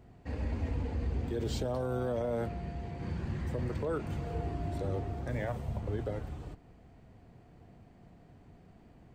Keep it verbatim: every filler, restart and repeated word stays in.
get a shower uh, from the clerk. So anyhow, I'll be back.